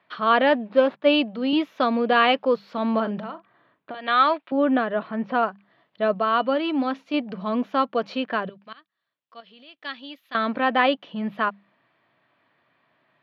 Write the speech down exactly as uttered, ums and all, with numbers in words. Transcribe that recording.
भारत जस्तै दुई समुदायको सम्बन्ध तनावपूर्ण रहन्छ र बाबरी मस्जिद ध्वंसपछिका रूपमा कहिलेकाहीँ साम्प्रदायिक हिंसा